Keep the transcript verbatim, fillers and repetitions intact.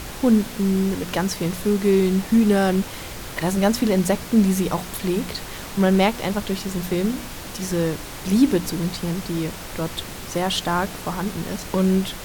Hunden, mit ganz vielen Vögeln, Hühnern. Da sind ganz viele Insekten, die sie auch pflegt. Und man merkt einfach durch diesen Film diese Liebe zu den Tieren, die dort sehr stark vorhanden ist. Und